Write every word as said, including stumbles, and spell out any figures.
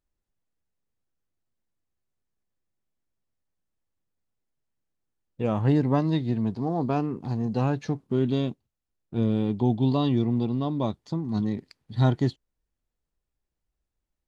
Ya hayır, ben de girmedim ama ben hani daha çok böyle e, Google'dan yorumlarından baktım. Hani herkes